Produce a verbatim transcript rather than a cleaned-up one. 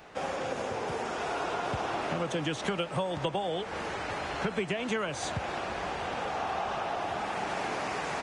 Everton just couldn't hold the ball. Could be dangerous.